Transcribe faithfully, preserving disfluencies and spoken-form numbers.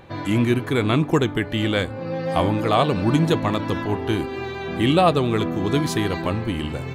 இங்க இருக்கிற நன்கொடை பெட்டியில அவங்களால முடிஞ்ச பணத்தை போட்டு இல்லாதவங்களுக்கு உதவி செய்யற பண்பு இல்லை.